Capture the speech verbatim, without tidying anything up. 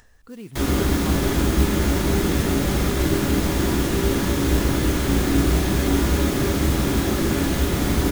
Good evening.